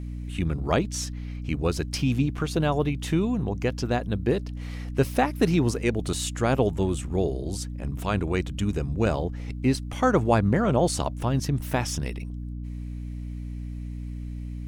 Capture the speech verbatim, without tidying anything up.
human rights. He was a T V personality too, and we'll get to that in a bit. The fact that he was able to straddle those roles and find a way to do them well is part of why Marin Alsop finds him fascinating.